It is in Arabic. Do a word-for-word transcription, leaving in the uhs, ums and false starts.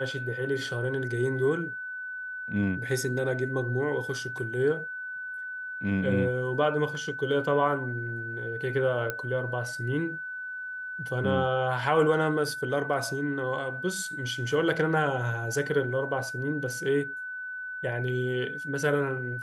اشد حيلي الشهرين الجايين دول، امم. بحيث ان انا اجيب مجموع واخش الكليه. امم. أه وبعد ما اخش الكليه طبعا، آه، كده كده الكليه اربع سنين. فانا امم. هحاول وانا بس في الاربع سنين، آه، بص مش مش هقول لك ان انا هذاكر الاربع سنين بس ايه، يعني مثلا